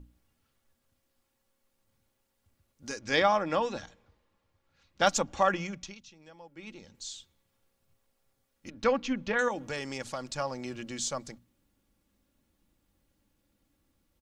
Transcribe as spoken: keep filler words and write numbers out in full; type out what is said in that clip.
They ought to know that. That's a part of you teaching them obedience. Don't you dare obey me if I'm telling you to do something.